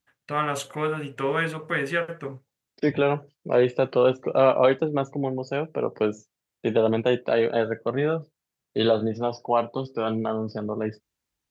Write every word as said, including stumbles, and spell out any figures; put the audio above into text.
todas las cosas y todo eso, pues, ¿cierto? Sí, claro, ahí está todo, es co a ahorita es más como un museo, pero, pues, literalmente hay hay hay recorridos y las mismas cuartos te van anunciando la his